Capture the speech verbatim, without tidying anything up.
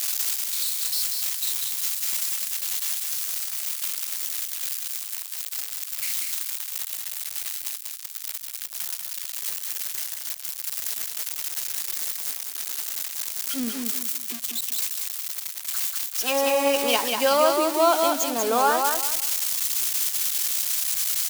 Eh, mira, yo vivo en Sinaloa.